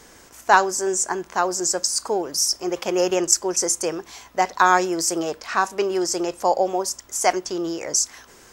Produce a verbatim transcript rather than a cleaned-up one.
thousands and thousands of schools in the Canadian school system that are using it, have been using it for almost seventeen years.